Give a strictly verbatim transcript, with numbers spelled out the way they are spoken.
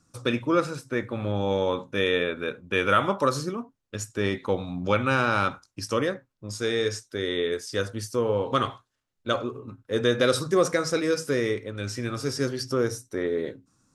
películas este, como de, de, de drama, por así decirlo, este, con buena historia. No sé este, si has visto, bueno, la- de, de las últimas que han salido este, en el cine, no sé si has visto este.